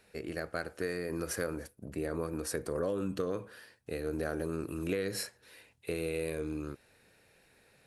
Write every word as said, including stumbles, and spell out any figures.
eh, y la parte, no sé, donde, digamos, no sé, Toronto, eh, donde hablan inglés. Em,